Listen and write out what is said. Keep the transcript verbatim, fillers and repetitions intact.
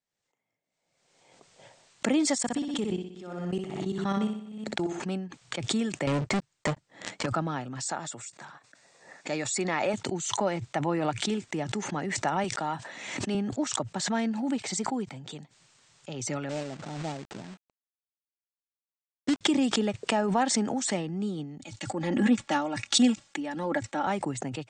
Prinsessa Pikkirikki on mitä ihanin, tuhmin ja kiltein tyttö, joka maailmassa asustaa. Ja jos sinä et usko, että voi olla kiltti ja tuhma yhtä aikaa, niin uskoppas vain huviksesi kuitenkin. Ei se ole ollenkaan vaikeaa. Pikkiriikille käy varsin usein niin, että kun hän yrittää olla kiltti ja noudattaa aikuisten keksiä